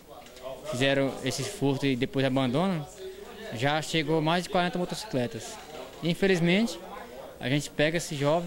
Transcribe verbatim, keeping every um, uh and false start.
fizeram esse furto e depois abandonam, já chegou mais de quarenta motocicletas. Infelizmente, a gente pega esse jovem